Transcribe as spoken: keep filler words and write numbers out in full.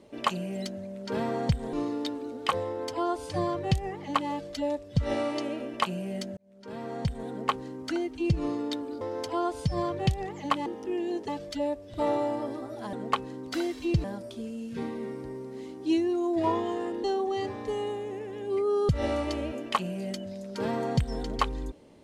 In love, all summer and after play. In love with you, all summer and through after fall. With you, lucky, you warm the winter away. In love.